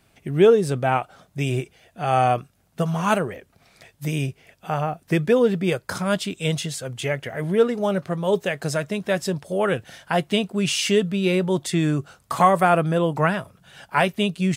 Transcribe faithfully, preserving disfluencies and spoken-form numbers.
It really is about the uh, the moderate, the uh, the ability to be a conscientious objector. I really want to promote that because I think that's important. I think we should be able to carve out a middle ground. I think you